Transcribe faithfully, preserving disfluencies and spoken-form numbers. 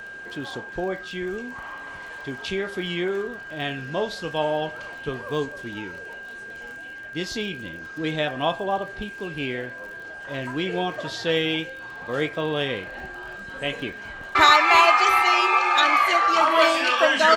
to support you, to cheer for you, and most of all, to vote for you. This evening, we have an awful lot of people here, and we want to say, break a leg. Thank you. Hi, Majesty. I'm Cynthia Green from Go